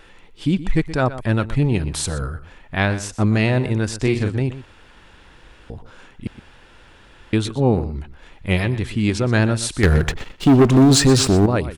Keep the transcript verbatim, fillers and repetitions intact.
He picked up an opinion, sir, as a man in a state of nature, his own, and if he is a man of spirit, he would lose his life